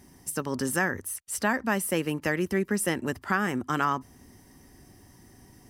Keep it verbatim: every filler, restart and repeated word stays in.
desserts. Start by saving thirty-three percent with Prime on all